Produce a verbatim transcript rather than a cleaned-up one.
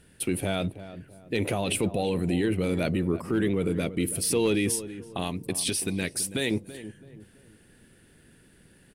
we've had in college football over the years, whether that be recruiting, whether that be facilities. Um, it's just the next thing.